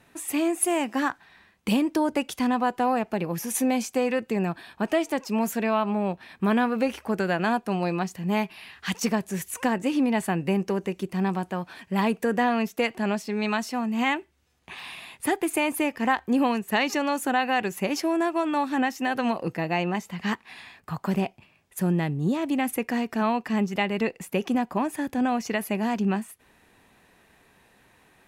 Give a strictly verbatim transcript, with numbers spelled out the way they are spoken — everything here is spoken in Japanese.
先生が伝統的七夕をやっぱりおすすめしているっていうのは、私たちもそれはもう学ぶべきことだなと思いましたね。はちがつふつか、ぜひ皆さん伝統的七夕をライトダウンして楽しみましょうね。さて先生から日本最初の空がある清少納言のお話なども伺いましたが、ここでそんな雅な世界観を感じられる素敵なコンサートのお知らせがあります。